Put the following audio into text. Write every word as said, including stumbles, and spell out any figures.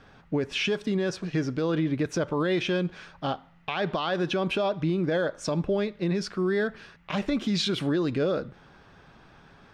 with shiftiness, with his ability to get separation. Uh, I buy the jump shot being there at some point in his career. I think he's just really good.